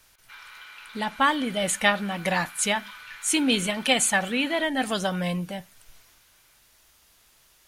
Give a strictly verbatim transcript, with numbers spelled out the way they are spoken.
La pallida e scarna Grazia si mise anch'essa a ridere nervosamente.